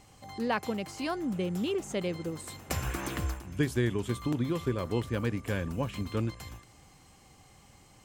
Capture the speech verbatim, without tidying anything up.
La conexión de mil cerebros. Desde los estudios de La Voz de América en Washington,